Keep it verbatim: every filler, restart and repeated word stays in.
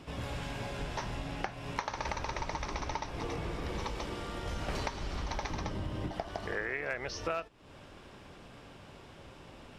Okay, I missed that.